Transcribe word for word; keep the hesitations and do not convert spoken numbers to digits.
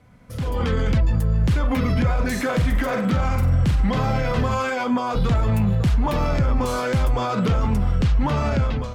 Я буду пьяный как никогда. Моя, моя мадам, моя, моя мадам, моя, моя.